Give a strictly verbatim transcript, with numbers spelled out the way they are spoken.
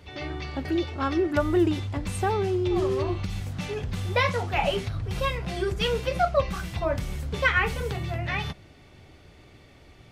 Tapi Mami belum beli. I'm sorry. Oh. That's okay. We can use invisible popcorn. We can add some picture and I